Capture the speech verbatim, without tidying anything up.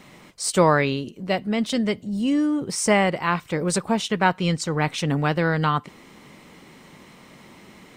story that mentioned that you said after, it was a question about the insurrection and whether or not